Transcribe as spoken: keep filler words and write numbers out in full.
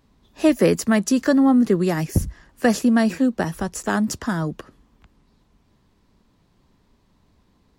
Hefyd, mae digon o amrywiaeth, felly mae rhywbeth at ddant pawb.